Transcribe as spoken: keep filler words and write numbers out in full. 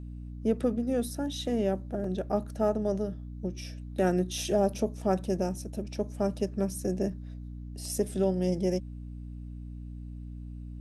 Yapabiliyorsan şey yap, bence aktarmalı uç. Yani ç- ya çok fark ederse, tabii çok fark etmezse de sefil olmaya gerek